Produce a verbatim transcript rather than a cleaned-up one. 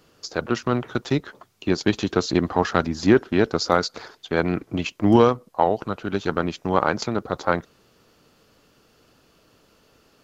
Establishment-Kritik. Hier ist wichtig, dass eben pauschalisiert wird. Das heißt, es werden nicht nur, auch natürlich, aber nicht nur einzelne Parteien